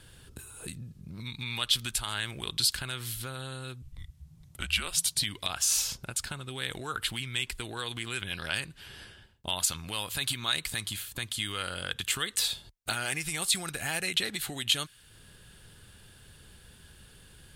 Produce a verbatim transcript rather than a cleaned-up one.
much of the time will just kind of uh, adjust to us. That's kind of the way it works. We make the world we live in, right? Awesome. Well, thank you, Mike. Thank you, thank you, uh, Detroit. Uh, anything else you wanted to add, A J, before we jump?